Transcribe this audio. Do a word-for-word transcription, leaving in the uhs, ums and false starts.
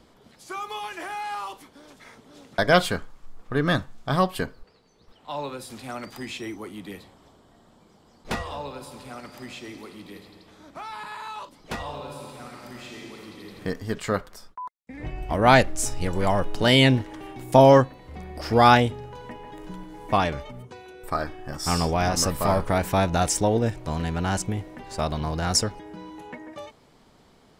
Someone help! I got you. What do you mean? I helped you. All of us in town appreciate what you did. All of us in town appreciate what you did. Help! All of us in town appreciate what you did. He, he tripped. Alright, here we are playing Far Cry five. five, yes. I don't know why Number I said five. Far Cry five that slowly. Don't even ask me, so I don't know the answer.